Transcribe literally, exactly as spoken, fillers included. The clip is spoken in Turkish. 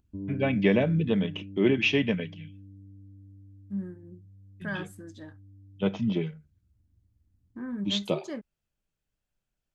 Fransızdan gelen mi demek? Öyle bir şey demek yani. Hmm, Latince. Fransızca. Latince. Hmm, Usta. Latince.